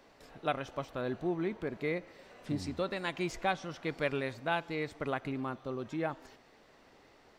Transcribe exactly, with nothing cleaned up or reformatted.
la resposta del públic, perquè fins i tot en aquells casos que per les dates, per la climatologia,